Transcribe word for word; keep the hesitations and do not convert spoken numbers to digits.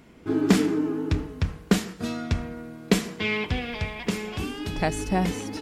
Test, test.